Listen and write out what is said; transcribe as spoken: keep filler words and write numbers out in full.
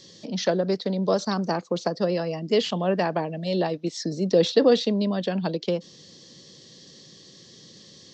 انشالله بتونیم باز هم در فرصت‌های آینده شما رو در برنامه لایو سوزی داشته باشیم. نیما جان، حالا که